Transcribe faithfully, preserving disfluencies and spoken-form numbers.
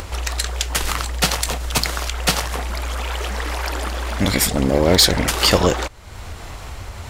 I'm looking for the Moax so I can kill it.